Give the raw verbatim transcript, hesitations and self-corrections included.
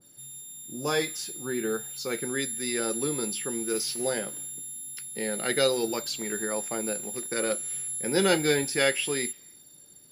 light reader, so I can read the uh, lumens from this lamp. And I got a little lux meter here, I'll find that and we'll hook that up. And then I'm going to actually